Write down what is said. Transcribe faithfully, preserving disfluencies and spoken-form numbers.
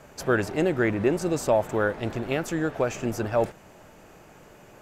Expert is integrated into the software and can answer your questions and help